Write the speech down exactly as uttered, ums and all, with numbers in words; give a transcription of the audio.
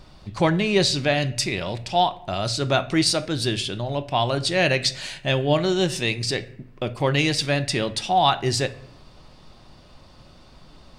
Cornelius Van Til taught us about presuppositional apologetics, and one of the things that Cornelius Van Til taught is that